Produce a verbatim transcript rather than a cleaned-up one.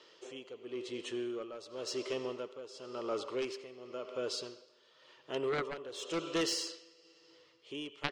ability to, Allah's mercy came on that person, Allah's grace came on that person. And whoever understood this, he